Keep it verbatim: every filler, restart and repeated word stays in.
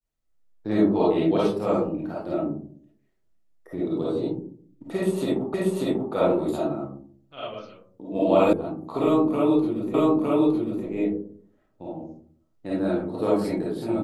그리고 거기 워싱턴 가던 그 뭐지? 필시, 필시 국가는 거 있잖아. 아, 맞아. 뭐 말하면 그런 그런 것들도 그런 그런 것들도 되게 어, 옛날 고등학생 때 생각